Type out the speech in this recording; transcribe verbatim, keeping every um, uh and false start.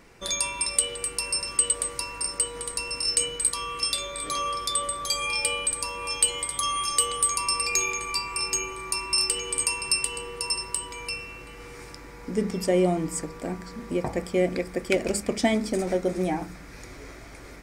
wybudzające, tak? Jak takie, jak takie rozpoczęcie nowego dnia.